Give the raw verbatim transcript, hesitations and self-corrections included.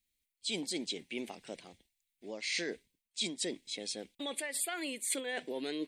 靳正简兵法课堂，我是靳正先生。那么在上一次呢，我们